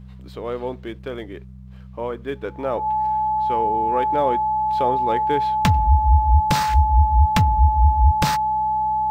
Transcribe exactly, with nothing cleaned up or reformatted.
so I won't be telling it how I did that now. So right now it sounds like this.